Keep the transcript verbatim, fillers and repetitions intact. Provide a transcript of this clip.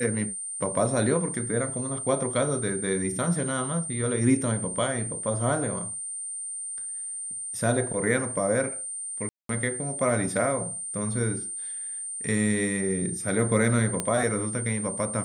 eh, mi papá salió porque eran como unas cuatro casas de, de distancia nada más. Y yo le grito a mi papá y mi papá sale, va. Sale corriendo para ver, porque me quedé como paralizado. Entonces eh, salió corriendo mi papá y resulta que mi papá